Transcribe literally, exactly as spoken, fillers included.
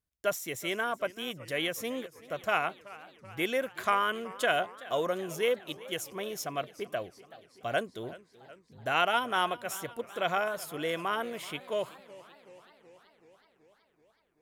तस्य सेनापती जयसिङ्घ् तथा दिलिर् खान् च औरङ्गजेब् इत्यस्मै समर्पितौ, परन्तु दारानामकस्य पुत्रः सुलेमान् शिकोह्